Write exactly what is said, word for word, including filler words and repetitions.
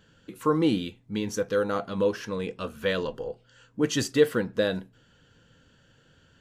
for me, means that they're not emotionally available, which is different than